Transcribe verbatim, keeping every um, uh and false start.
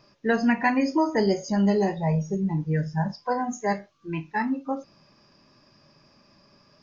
Los mecanismos de lesión de las raíces nerviosas pueden ser mecánicos